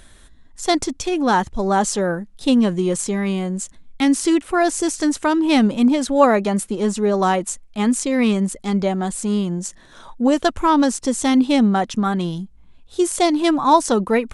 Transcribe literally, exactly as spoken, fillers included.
sent to Tiglath-Pileser, king of the Assyrians, and sued for assistance from him in his war against the Israelites and Syrians and Damascenes, with a promise to send him much money. He sent him also great